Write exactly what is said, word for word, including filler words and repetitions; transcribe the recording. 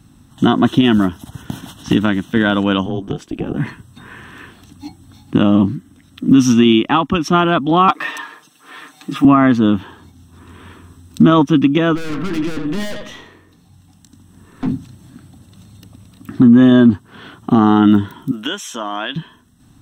not my camera. See if I can figure out a way to hold this together. So this is the output side of that block. These wires have melted together a pretty good bit. And then on this side,